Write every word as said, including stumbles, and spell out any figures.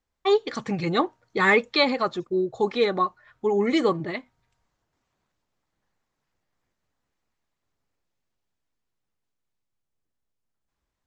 파이 같은 개념? 얇게 해가지고 거기에 막 뭘 올리던데.